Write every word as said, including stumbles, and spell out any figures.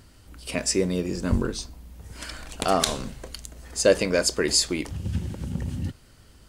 You can't see any of these numbers. Um, so I think that's pretty sweet.